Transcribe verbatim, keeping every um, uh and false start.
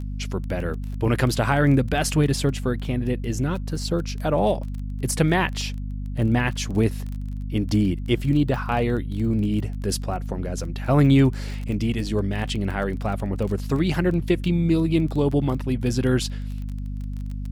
for better. But when it comes to hiring, the best way to search for a candidate is not to search at all. It's to match, and match with Indeed. If you need to hire, you need this platform, guys. I'm telling you, Indeed is your matching and hiring platform with over three hundred fifty million global monthly visitors.